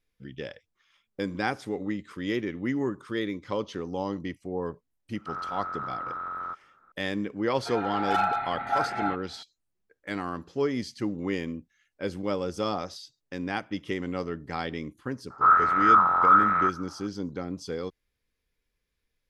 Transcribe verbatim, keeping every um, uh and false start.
every day. And that's what we created. We were creating culture long before people talked about it. And we also wanted our customers and our employees to win as well as us. And that became another guiding principle, because we had been in businesses and done sales